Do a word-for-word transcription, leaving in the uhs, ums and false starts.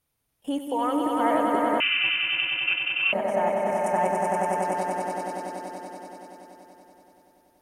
He formed part of the